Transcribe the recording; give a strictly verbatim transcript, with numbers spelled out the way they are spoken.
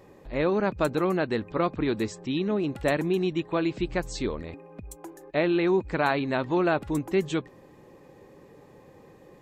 È ora padrona del proprio destino in termini di qualificazione. L'Ucraina vola a punteggio